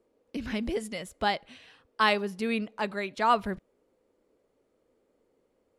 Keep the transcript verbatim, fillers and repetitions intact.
in my business, but I was doing a great job for